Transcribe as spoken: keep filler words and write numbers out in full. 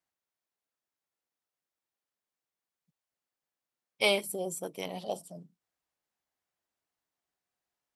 Eso, eso, tienes razón.